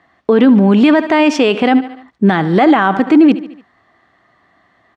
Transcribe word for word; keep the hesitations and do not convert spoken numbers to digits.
ഒരു മൂല്യവത്തായ ശേഖരം നല്ല ലാഭത്തിന് വിറ്റ്